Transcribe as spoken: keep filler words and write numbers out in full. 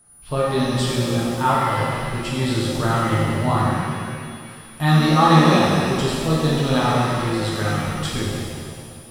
plugged into an outlet which uses ground number one, and the audio in, which is plugged into an outlet that uses ground number two.